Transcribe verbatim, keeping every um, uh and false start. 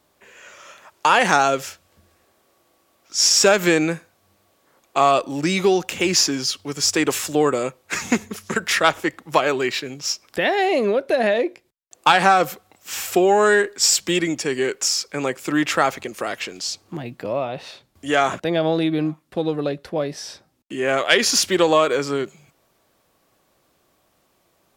I have seven uh, legal cases with the state of Florida for traffic violations. Dang, what the heck? I have four speeding tickets and like three traffic infractions. My gosh. Yeah. I think I've only been pulled over like twice. Yeah, I used to speed a lot as a